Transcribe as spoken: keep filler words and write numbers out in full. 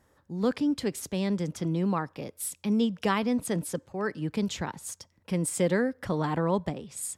Looking to expand into new markets and need guidance and support you can trust? Consider Collateral Base.